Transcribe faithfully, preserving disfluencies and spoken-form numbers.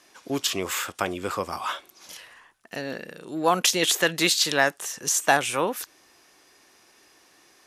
uczniów pani wychowała? Łącznie czterdzieści lat stażu.